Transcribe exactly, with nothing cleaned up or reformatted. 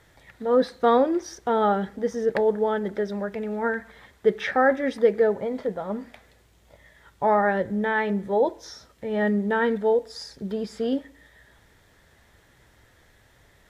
Most phones, uh, this is an old one that doesn't work anymore. The chargers that go into them are nine volts and nine volts D C.